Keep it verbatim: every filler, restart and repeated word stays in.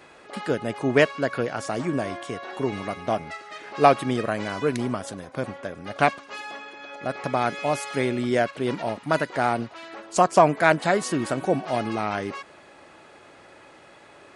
ที่เกิดในคูเวตและเคยอาศัยอยู่ในเขตกรุงลอนดอนเราจะมีรายงานเรื่องนี้มาเสนอเพิ่มเติมนะครับรัฐบาลออสเตรเลียเตรียมออกมาตรการสอดส่องการใช้สื่อสังคมออนไลน์